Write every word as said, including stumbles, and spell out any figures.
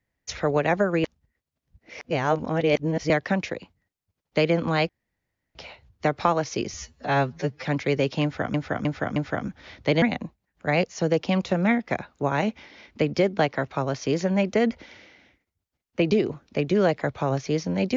for whatever reason, yeah, in their country. They didn't like their policies of the country they came from, and from, and from, and from. They didn't, right? So they came to America. Why? They did like our policies, and they did, they do. They do like our policies, and they do